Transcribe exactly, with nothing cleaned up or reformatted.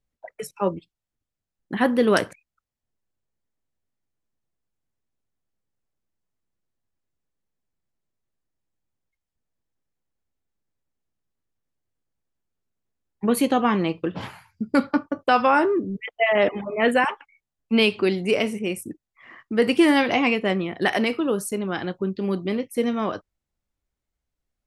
اصحابي لحد دلوقتي. بصي طبعا ناكل. طبعا بلا منازع. ناكل دي اساسي. بعد كده نعمل اي حاجه تانية، لا ناكل. والسينما، انا كنت مدمنه سينما وقت.